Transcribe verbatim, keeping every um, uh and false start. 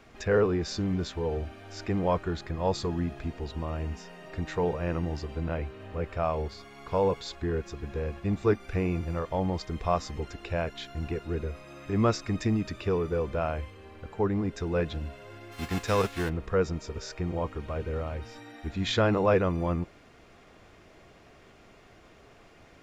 Tara Lee assumed this role. Skinwalkers can also read people's minds, control animals of the night, like owls, call up spirits of the dead, inflict pain, and are almost impossible to catch and get rid of. They must continue to kill or they'll die. Accordingly to legend, you can tell if you're in the presence of a skinwalker by their eyes. If you shine a light on one,